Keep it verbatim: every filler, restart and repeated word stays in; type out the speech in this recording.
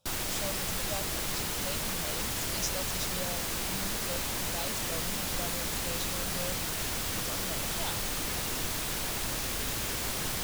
persoon met een bepaald autisme probleem heeft, is dat dus weer moeilijk om bij te komen. Want dan wordt het deze gewoon weer wat anders. Ja.